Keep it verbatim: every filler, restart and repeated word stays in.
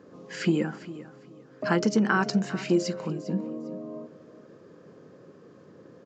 vier. Halte den Atem für vier Sekunden.